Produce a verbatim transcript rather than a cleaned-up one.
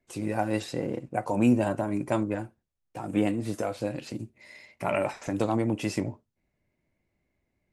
actividades, eh, la comida también cambia. También, si te vas a- sí. Claro, el acento cambia muchísimo.